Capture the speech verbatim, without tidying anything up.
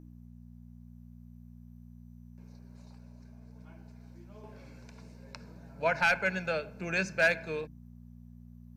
What happened in the two days back? Uh,